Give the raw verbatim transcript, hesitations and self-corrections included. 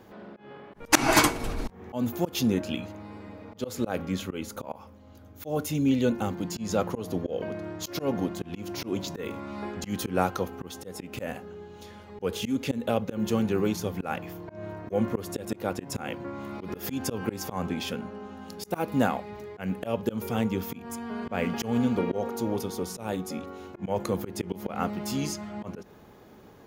Unfortunately, just like this race car, forty million amputees across the world struggle to live through each day due to lack of prosthetic care. But you can help them join the race of life, one prosthetic at a time, with the Feet of Grace Foundation. Start now and help them find your feet by joining the walk towards a society more comfortable for amputees on the